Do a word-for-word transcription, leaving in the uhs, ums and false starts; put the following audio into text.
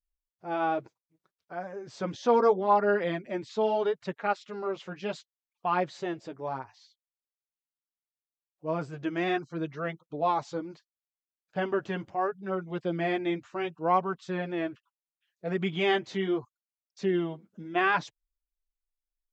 uh, uh, some soda water and, and sold it to customers for just five cents a glass. Well, as the demand for the drink blossomed, Pemberton partnered with a man named Frank Robertson, and, and they began to, to mass